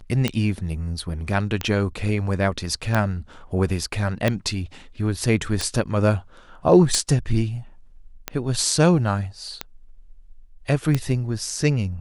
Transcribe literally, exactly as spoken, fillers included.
In the evenings, when Gander Joe came without his can, or with his can empty, he would say to his stepmother, "Oh, Steppy, it was so nice." Everything was singing